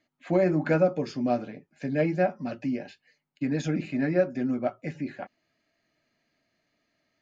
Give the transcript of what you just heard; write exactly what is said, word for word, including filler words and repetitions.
Fue educada por su madre, Zenaida Matías, quien es originaria de Nueva Écija.